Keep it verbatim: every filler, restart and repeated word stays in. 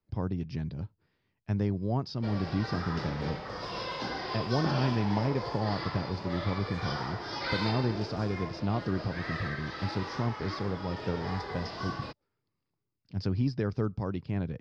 party agenda, and they want someone to do something about it. At one time, they might have thought that that was the Republican Party, but now they've decided that it's not the Republican Party, and so Trump is sort of like their last best hope. And so he's their third-party candidate.